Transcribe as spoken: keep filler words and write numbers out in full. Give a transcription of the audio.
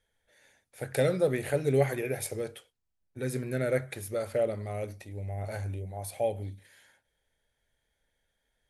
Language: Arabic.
فالكلام ده بيخلي الواحد يعيد حساباته. لازم ان انا اركز بقى فعلا مع عيلتي ومع اهلي ومع اصحابي.